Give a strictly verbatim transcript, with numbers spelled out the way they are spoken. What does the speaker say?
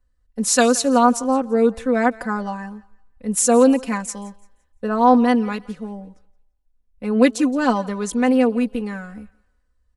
And so Sir Launcelot rode throughout Carlisle, and so in the castle, that all men might behold. And wit you well there was many a weeping eye.